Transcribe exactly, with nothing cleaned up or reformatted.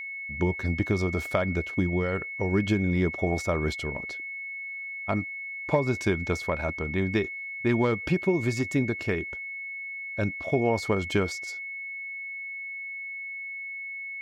book and because of the fact that we were originally a Provençal restaurant. I'm positive that's what happened. They, they were people visiting the Cape, and Provence was just